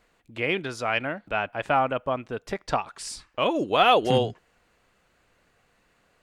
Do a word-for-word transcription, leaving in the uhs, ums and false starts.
game designer that I found up on the TikToks. Oh, wow. Well,